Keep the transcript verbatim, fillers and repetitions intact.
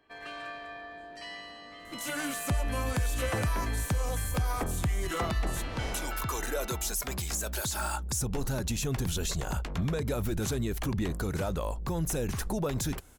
Klub Corrado przez Myki zaprasza. Sobota dziesiątego września. Mega wydarzenie w klubie Corrado. Koncert Kubańczyk.